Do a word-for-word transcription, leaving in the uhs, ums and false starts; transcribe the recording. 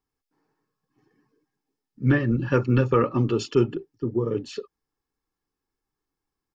Men have never understood the words.